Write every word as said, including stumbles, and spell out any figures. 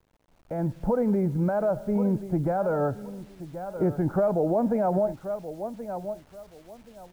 and putting these meta themes together, it's incredible. One thing I want, incredible. One thing I want, incredible. One thing I want.